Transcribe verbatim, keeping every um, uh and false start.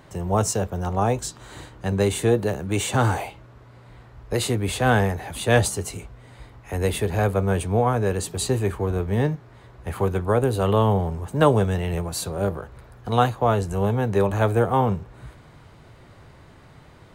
and WhatsApp and the likes, and they should be shy. They should be shy and have chastity, and they should have a majmu'ah that is specific for the men and for the brothers alone, with no women in it whatsoever. And likewise, the women, they will have their own